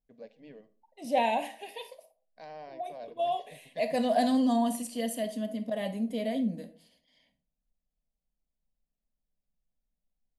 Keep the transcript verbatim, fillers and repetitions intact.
O Black Mirror? Já. Ah, Muito claro, né? bom. É que eu não, eu não, não assisti a sétima temporada inteira ainda.